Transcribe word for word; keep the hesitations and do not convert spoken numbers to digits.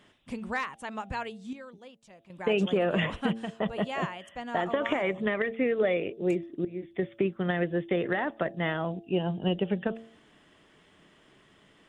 congrats. I'm about a year late to congratulate Thank you. you. But yeah, it's been a That's a okay. Lot. It's never too late. We we used to speak when I was a state rep, but now, you know, in a different company.